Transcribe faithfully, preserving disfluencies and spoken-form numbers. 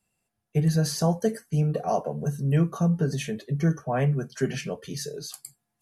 It is a Celtic-themed album with new compositions intertwined with traditional pieces.